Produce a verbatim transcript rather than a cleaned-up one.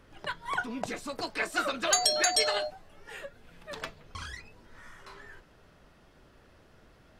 东姐说够该死怎么着了？不要激动了。